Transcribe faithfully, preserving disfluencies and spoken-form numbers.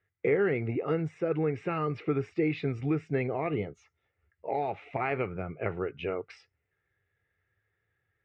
airing the unsettling sounds for the station's listening audience. All five of them, Everett jokes.